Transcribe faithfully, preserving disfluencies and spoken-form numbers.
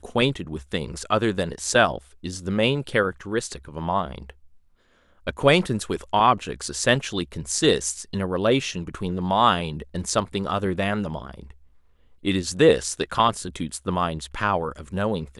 acquainted with things other than itself is the main characteristic of a mind. Acquaintance with objects essentially consists in a relation between the mind and something other than the mind. It is this that constitutes the mind's power of knowing things.